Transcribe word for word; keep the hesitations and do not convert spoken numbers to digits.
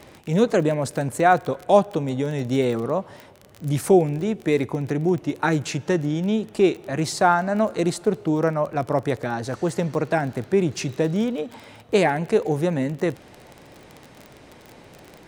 Inoltre abbiamo stanziato otto milioni di euro di fondi per i contributi ai cittadini che risanano e ristrutturano la propria casa. Questo è importante per i cittadini e anche ovviamente